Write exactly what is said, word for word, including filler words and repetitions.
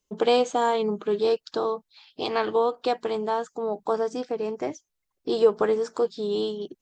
empresa, en un proyecto, en algo que aprendas como cosas diferentes. Y yo por eso escogí